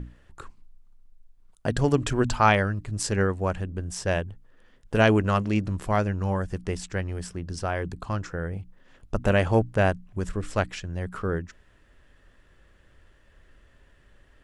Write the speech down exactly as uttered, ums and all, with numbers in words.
I told them to retire and consider of what had been said, that I would not lead them farther north if they strenuously desired the contrary, but that I hoped that, with reflection, their courage